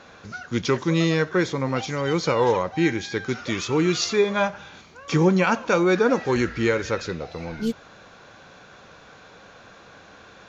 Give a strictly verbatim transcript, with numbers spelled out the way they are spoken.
愚直にやっぱりその街の良さをアピールしていくっていうそういう姿勢が基本にあった上でのこういう ピーアール 作戦だと思うんです。